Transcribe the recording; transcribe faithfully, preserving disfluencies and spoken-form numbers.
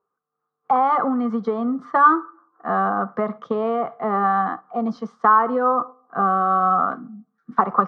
È un'esigenza, uhm, perché, ehm, è necessario, uhm, fare qualche